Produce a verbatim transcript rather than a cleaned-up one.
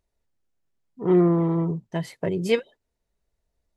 うーん、確かに。自分、